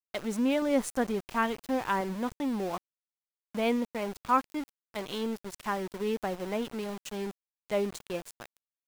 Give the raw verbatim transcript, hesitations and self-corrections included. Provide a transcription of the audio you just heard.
It was merely a study of character and nothing more. Then the friends parted, and Ames was carried away by the night mail train down to Guestwick.